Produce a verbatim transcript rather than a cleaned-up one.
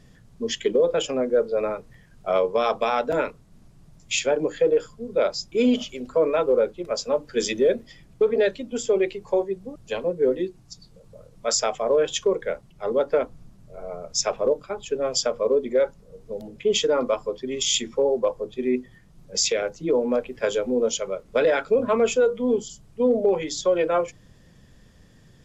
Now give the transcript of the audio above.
مشکلاتشون رو گپ زنن و بعداً کشور ما خیلی خورد است. هیچ امکان ندارد که مثلا پرزیدنت ببیند که دو سالی که کووید بود جناب عالی با سفرهایش چیکار کرد. البته سفرها قطع شدن، سفرها دیگر ناممکن شدن به خاطر شفا و به خاطر سیاحتی عامه که تجمع نشود. ولی اکنون همه شده دو دو ماه سال نو